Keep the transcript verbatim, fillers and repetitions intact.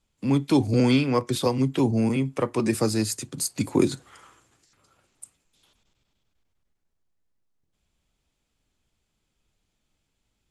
muito ruim, uma pessoa muito ruim pra poder fazer esse tipo de de coisa.